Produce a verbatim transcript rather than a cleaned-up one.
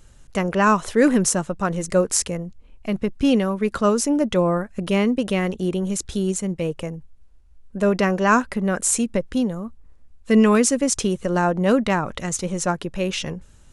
Danglars threw himself upon his goatskin, and Peppino, reclosing the door, again began eating his peas and bacon. Though Danglars could not see Peppino, the noise of his teeth allowed no doubt as to his occupation.